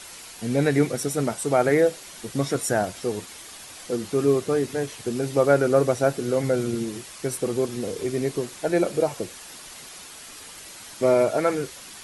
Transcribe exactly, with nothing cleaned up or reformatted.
ان انا اليوم اساسا محسوب عليا اتناشر ساعه شغل. قلت له طيب ماشي، بالنسبه بقى للاربع ساعات اللي هم الاكسترا دول ايه دنيتهم؟ قال لي لا براحتك. فانا